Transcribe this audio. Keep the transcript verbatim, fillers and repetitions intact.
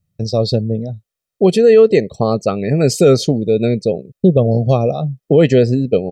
燃烧生命啊。我觉得有点夸张诶，他们社畜的那种日本文化啦，我也觉得是日本文